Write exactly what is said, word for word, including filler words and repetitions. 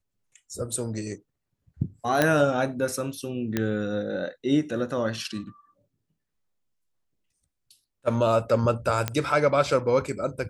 سامسونج ايه؟ معايا عدة سامسونج اي تلاتة وعشرين. طب ما طب ما انت هتجيب حاجه ب عشر بواكب، انت